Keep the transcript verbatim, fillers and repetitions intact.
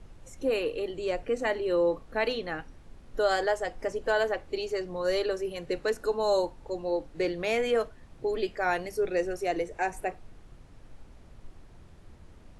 Es que el día que salió Karina, todas las, ac- casi todas las actrices, modelos y gente pues como, como del medio publicaban en sus redes sociales hasta